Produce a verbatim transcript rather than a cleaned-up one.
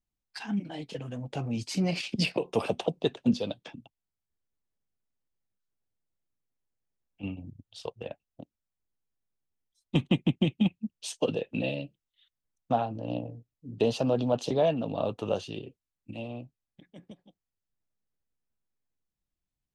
かんないけど、でも多分いちねん以上とか経ってたんじゃないかな。うん、そうだよ。そうだよね。まあね、電車乗り間違えんのもアウトだし、ね。